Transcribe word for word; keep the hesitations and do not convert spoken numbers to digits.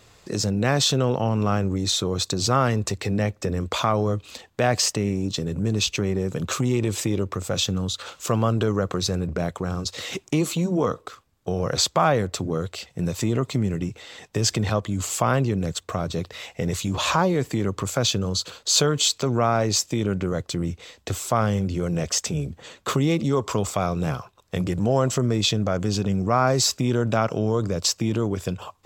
is a national online resource designed to connect and empower backstage and administrative and creative theater professionals from underrepresented backgrounds. If you work or aspire to work in the theater community, this can help you find your next project. And if you hire theater professionals, search the Rise Theater Directory to find your next team. Create your profile now and get more information by visiting rise theater dot org. That's theater with an